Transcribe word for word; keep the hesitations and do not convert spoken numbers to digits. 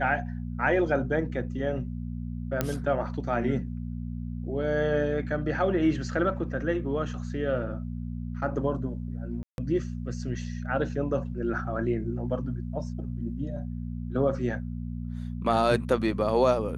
عيل غلبان كتيان، فاهم انت، محطوط عليه وكان بيحاول يعيش. بس خلي بالك كنت هتلاقي جواه شخصيه حد برضو يعني نضيف بس مش عارف ينضف من اللي حواليه، لانه برضو بيتاثر بالبيئه اللي هو فيها. ما انت بيبقى هو